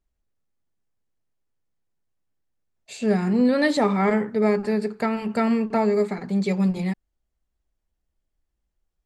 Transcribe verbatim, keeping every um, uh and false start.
是啊，你说那小孩儿对吧？这这刚刚到这个法定结婚年龄。